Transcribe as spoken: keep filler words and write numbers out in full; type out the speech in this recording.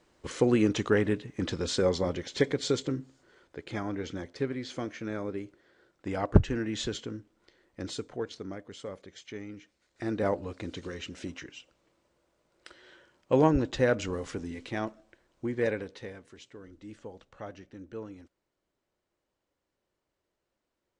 fully integrated into the SalesLogix ticket system, the calendars and activities functionality, the opportunity system, and supports the Microsoft Exchange and Outlook integration features. Along the tabs row for the account, we've added a tab for storing default project and billing information.